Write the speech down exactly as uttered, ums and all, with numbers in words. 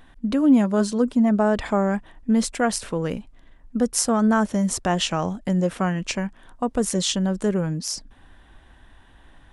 Dunya was looking about her mistrustfully, but saw nothing special in the furniture or position of the rooms.